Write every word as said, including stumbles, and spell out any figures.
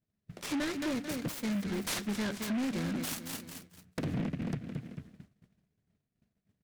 Can I get a sandwich without tomatoes?